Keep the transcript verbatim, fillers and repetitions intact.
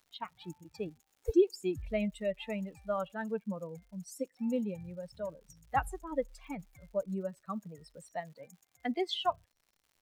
ChatGPT. DeepSeek claimed to have trained its large language model on six million US dollars. That's about a tenth of what U S companies were spending. And this shocked